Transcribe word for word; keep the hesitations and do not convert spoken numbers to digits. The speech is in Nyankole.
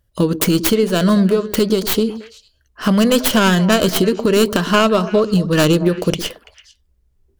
obutikiriza n'omu by'obutegyeki hamwe n'ekyanda ekirikureeta haabaho ibura ry'ebyokurya.